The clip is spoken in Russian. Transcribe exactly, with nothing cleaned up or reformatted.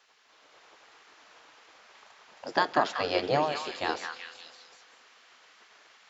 Это то, что я делаю сейчас.